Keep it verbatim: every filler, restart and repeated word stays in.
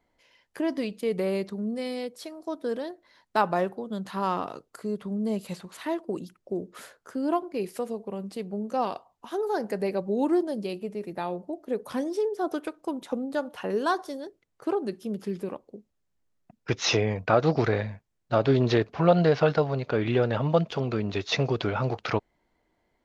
그래도 이제 내 동네 친구들은 나 말고는 다 그 동네에 계속 살고 있고 그런 게 있어서 그런지 뭔가 항상 그러니까 내가 모르는 얘기들이 나오고 그리고 관심사도 조금 점점 달라지는 그런 느낌이 들더라고. 그치. 나도 그래. 나도 이제 폴란드에 살다 보니까 일 년에 한 번 정도 이제 친구들 한국 들어.